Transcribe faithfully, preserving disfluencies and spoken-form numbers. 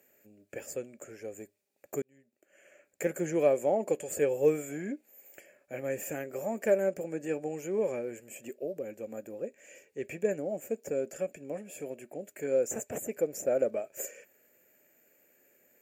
une personne que j'avais connue quelques jours avant. Quand on s'est revus, elle m'avait fait un grand câlin pour me dire bonjour. Je me suis dit, oh, bah, elle doit m'adorer. Et puis, ben non, en fait, très rapidement, je me suis rendu compte que ça se passait comme ça, là-bas.